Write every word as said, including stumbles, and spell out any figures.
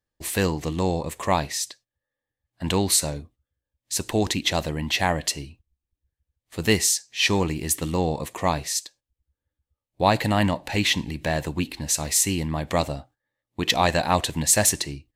fulfill the law of Christ, and also support each other in charity. For this surely is the law of Christ. Why can I not patiently bear the weakness I see in my brother, which either out of necessity